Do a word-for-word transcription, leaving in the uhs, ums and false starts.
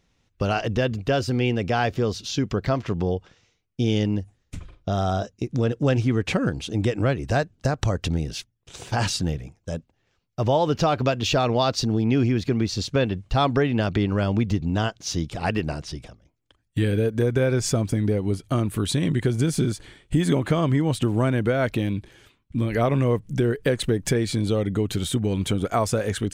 But I, that doesn't mean the guy feels super comfortable in uh, when when he returns and getting ready. That that part to me is fascinating. That of all the talk about Deshaun Watson, we knew he was going to be suspended. Tom Brady not being around, we did not see. I did not see coming. Yeah, that that that is something that was unforeseen because this is he's going to come. He wants to run it back and. Look, I don't know if their expectations are to go to the Super Bowl in terms of outside expectations.